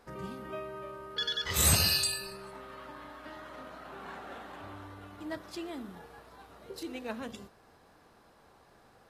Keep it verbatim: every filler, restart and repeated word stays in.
Inapcingan. Ciningahan.